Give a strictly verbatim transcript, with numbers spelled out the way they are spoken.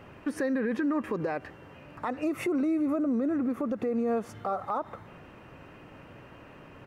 to send a written note for that. And if you leave even a minute before the ten years are up,